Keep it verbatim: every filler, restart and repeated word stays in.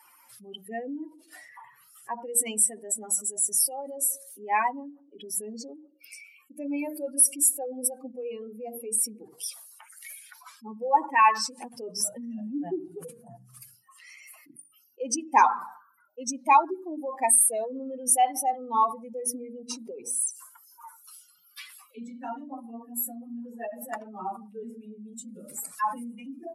Morgana, a presença das nossas assessoras, Yara e Rosângela, e também a todos que estão nos acompanhando via Facebook. Uma boa tarde a todos. Edital. Edital de convocação número zero zero nove de dois mil e vinte e dois. Edital de convocação número zero zero nove de dois mil e vinte e dois. A presidenta